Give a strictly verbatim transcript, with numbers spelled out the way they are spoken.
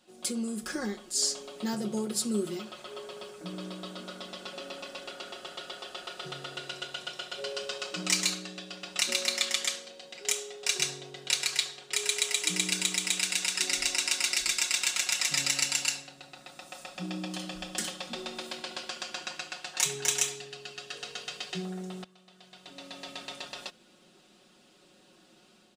to move currents. Now the boat is moving.